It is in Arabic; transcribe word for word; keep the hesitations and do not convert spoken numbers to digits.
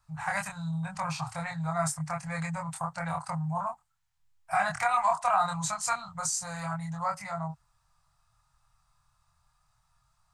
من الحاجات اللي انت رشحتها لي اللي انا استمتعت بيها جدا واتفرجت عليها اكتر من مره. هنتكلم اكتر عن المسلسل، بس يعني دلوقتي انا